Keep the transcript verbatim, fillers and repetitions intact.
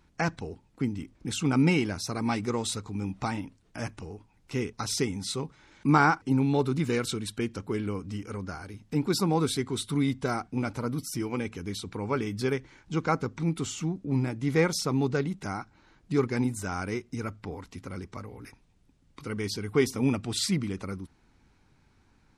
apple, quindi nessuna mela sarà mai grossa come un pineapple, che ha senso, ma in un modo diverso rispetto a quello di Rodari. E in questo modo si è costruita una traduzione, che adesso provo a leggere, giocata appunto su una diversa modalità di organizzare i rapporti tra le parole. Potrebbe essere questa una possibile traduzione.